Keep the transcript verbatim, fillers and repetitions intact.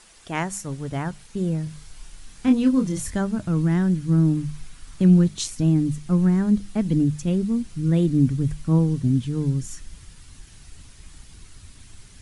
Castle without fear, and you will discover a round room in which stands a round ebony table laden with gold and jewels.